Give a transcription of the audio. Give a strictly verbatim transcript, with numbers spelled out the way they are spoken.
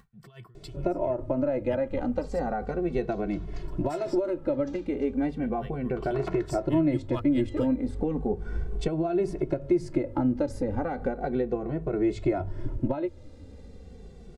और पंद्रह ग्यारह के अंतर से हराकर विजेता बने। बालक वर्ग कबड्डी के एक मैच में बापू इंटर कॉलेज के छात्रों ने स्टेपिंग स्टोन स्कूल को चौवालीस इकतीस के अंतर से हराकर अगले दौर में प्रवेश किया। बालिका